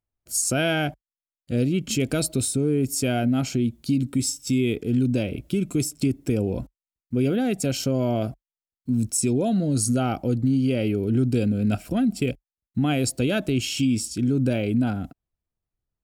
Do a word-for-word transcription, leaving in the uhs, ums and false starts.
Це річ, яка стосується нашої кількості людей, кількості тилу. Виявляється, що в цілому за однією людиною на фронті має стояти шість людей на